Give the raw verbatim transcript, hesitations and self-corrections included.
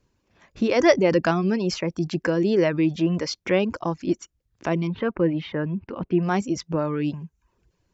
He added that the government is strategically leveraging the strength of its financial position to optimise its borrowing.